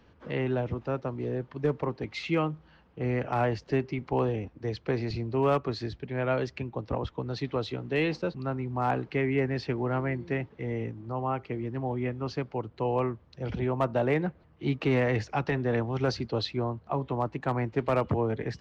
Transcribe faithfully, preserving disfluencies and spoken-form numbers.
eh, la ruta también de, de protección eh, a este tipo de, de especies. Sin duda, pues es primera vez que encontramos con una situación de estas, un animal que viene seguramente eh, nómada, que viene moviéndose por todo el, el río Magdalena, y que es, atenderemos la situación automáticamente para poder